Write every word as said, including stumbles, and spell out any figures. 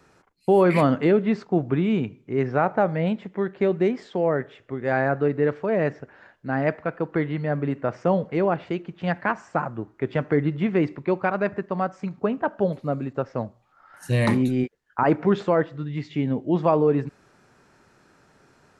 Foi, mano. Eu descobri exatamente porque eu dei sorte. Porque aí a doideira foi essa. Na época que eu perdi minha habilitação, eu achei que tinha caçado, que eu tinha perdido de vez, porque o cara deve ter tomado cinquenta pontos na habilitação. Certo. E aí, por sorte do destino, os valores